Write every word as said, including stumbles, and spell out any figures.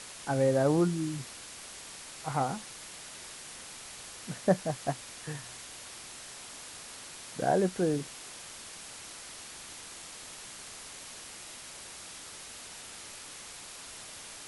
A ver, algún... Ajá. Dale, pues.